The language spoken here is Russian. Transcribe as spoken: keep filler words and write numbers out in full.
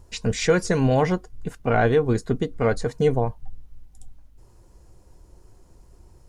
в конечном счете может и вправе выступить против него.